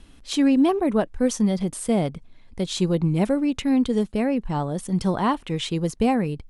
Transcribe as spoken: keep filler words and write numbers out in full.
She remembered what Percinet had said, that she would never return to the fairy palace until after she was buried.